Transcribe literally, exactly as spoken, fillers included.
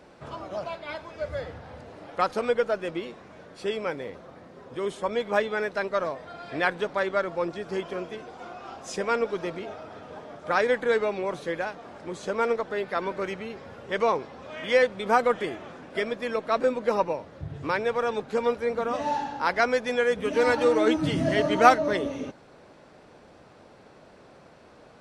प्राथमिकता देवी से माने जो श्रमिक भाई माने तांकर न्याय्य पाइबार वंचित होती से देवी प्रायोरिटी रहिबा मोर सेडा मुझे काम करी एवं ये विभागटी केमिति लोकाभिमुखी हम माननीय मुख्यमंत्री आगामी दिन में योजना जो रही विभाग